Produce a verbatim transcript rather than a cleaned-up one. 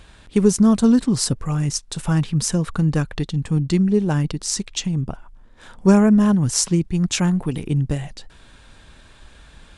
He was not a little surprised to find himself conducted into a dimly lighted sick chamber, where a man was sleeping tranquilly in bed.